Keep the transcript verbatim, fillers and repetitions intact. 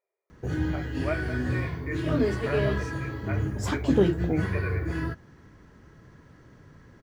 Actualmente es そうね、さっき considerado desde tan さっきと一個 punto de vista.